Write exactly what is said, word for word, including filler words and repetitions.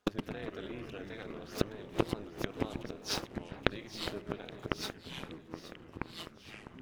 reedel Iisraeli tegevust armee tuhandet Jordaaniat riigist põgenenud.